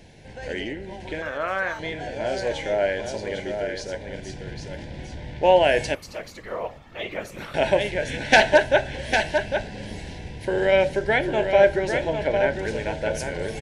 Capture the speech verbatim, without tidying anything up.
Are you gonna? Uh, I mean, might as well try. It's only gonna be thirty seconds. Well, I attempt to text a girl. How you guys know? How you guys know? for uh, for grinding on five girls at homecoming, I'm really not that smooth.